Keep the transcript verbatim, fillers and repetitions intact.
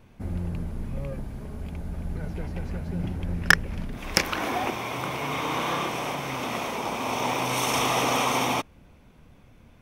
Gas, gas, gas, gas, gas.